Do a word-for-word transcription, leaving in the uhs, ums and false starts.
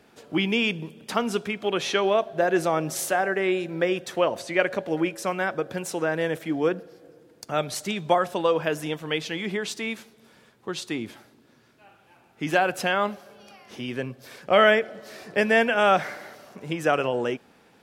We need tons of people to show up. That is on Saturday, May twelfth. So you got a couple of weeks on that, but pencil that in if you would. Um, Steve Bartholow has the information. Are you here, Steve? Where's Steve? He's out of town? Heathen. All right. And then uh, he's out at a lake.